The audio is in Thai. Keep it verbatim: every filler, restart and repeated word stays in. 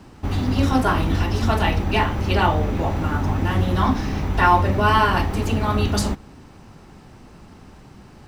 พี่พี่เข้าใจนะคะพี่เข้าใจทุกอย่างที่เราบอกมาก่อนหน้านี้เนาะแต่เอาเป็นว่าจริงๆเรามีประสบ